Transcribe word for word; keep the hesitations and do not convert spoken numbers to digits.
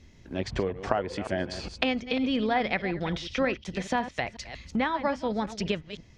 next to a privacy fence. And Indy led everyone straight to the suspect. Now Russell wants to give